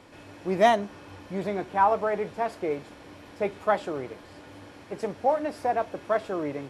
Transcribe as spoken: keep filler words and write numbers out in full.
We then, using a calibrated test gauge, take pressure readings. It's important to set up the pressure reading